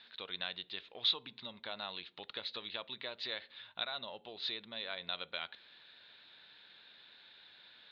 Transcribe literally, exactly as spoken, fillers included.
ktorý nájdete v osobitnom kanáli v podcastových aplikáciách a ráno o pol siedmej aj na webe.